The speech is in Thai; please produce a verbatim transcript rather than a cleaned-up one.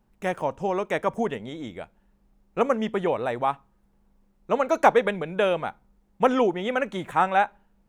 แกขอโทษแล้วแกก็พูดอย่างนี้อีกอะแล้วมันมีประโยชน์อะไรวะแล้วมันก็กลับไปเป็นเหมือนเดิมอะมันลูปอย่างนี้มันกี่ครั้งแล้ว